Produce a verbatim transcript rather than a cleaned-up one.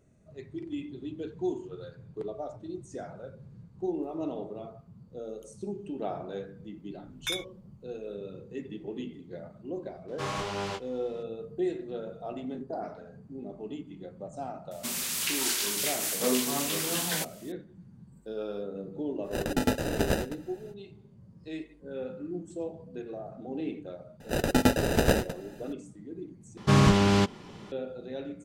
e quindi ripercorrere quella parte iniziale con una manovra eh, strutturale di bilancio eh, e di politica locale eh, per alimentare una politica basata su entrate eh, con la valorizzazione dei comuni e eh, l'uso della moneta eh, urbanistica edilizia per realizzare